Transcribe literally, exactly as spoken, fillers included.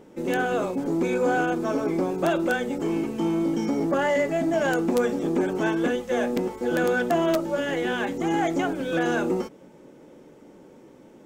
Ya, biwa kalau yang bapa jitu, baik kena punya terpalang je, kalau tak payah jam lah.